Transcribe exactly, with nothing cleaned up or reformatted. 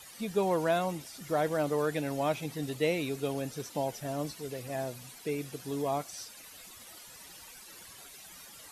If you go around, drive around Oregon and Washington today, you'll go into small towns where they have Babe the Blue Ox